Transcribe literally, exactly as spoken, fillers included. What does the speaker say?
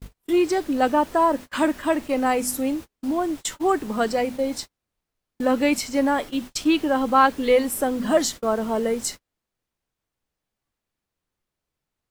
फ्रिजक लगातार खड़खड़ केनाइ सुनि मोन छोट भऽ जाइत अछि। लगैछ जेना ई ठीक रहबाक लेल संघर्ष कऽ रहल अछि।